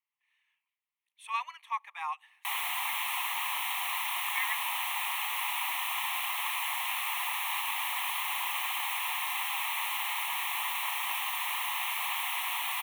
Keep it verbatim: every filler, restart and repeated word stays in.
So I want to talk about